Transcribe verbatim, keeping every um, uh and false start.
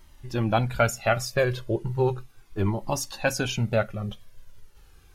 im Landkreis Hersfeld-Rotenburg im osthessischen Bergland.